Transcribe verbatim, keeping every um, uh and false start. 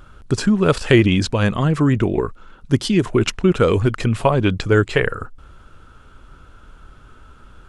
The two left Hades by an ivory door, the key of which Pluto had confided to their care.